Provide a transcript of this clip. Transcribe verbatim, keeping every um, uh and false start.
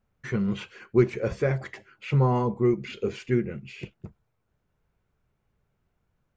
which affect small groups of students.